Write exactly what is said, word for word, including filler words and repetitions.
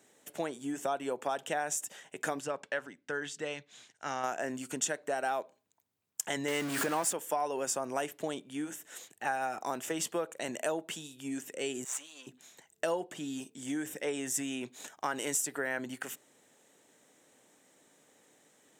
Point Youth Audio Podcast. It comes up every Thursday, uh, and you can check that out. And then you can also follow us on LifePoint Youth uh, on Facebook and L P Youth A Z, L P Youth A Z on Instagram, and you can